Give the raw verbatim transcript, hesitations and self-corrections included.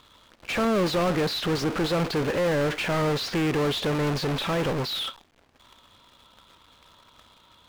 Charles August was the presumptive heir of Charles Theodore's domains and titles.